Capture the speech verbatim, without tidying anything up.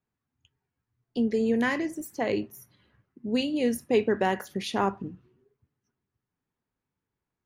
In the United States, we use paper bags for shopping.